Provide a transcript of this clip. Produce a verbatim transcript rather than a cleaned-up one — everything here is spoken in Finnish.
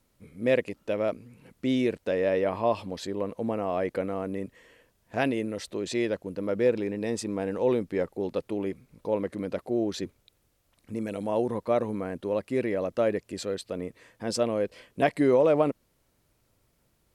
merkittävä piirtäjä ja hahmo silloin omana aikanaan, niin hän innostui siitä, kun tämä Berliinin ensimmäinen olympiakulta tuli kolmekymmentäkuusi nimenomaan Urho Karhumäen tuolla kirjalla taidekisoista, niin hän sanoi, että näkyy olevan